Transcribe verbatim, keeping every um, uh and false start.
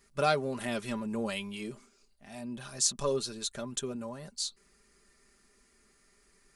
But I won't have him annoying you, and I suppose it has come to annoyance.